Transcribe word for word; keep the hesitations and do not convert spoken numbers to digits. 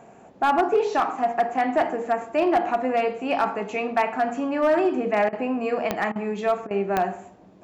Bubble tea shops have attempted to sustain the popularity of the drink by continually developing new and unusual flavors.